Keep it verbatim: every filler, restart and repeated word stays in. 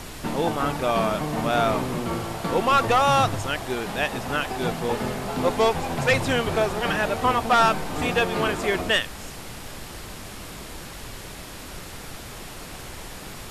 Oh my God. Wow. Oh my God. That's not good. That is not good, folks. But folks, stay tuned because we're going to have the Final Five. C W one is here next.